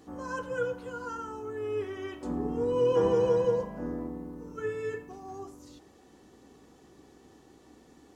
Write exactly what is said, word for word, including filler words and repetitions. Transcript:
that will carry two. We both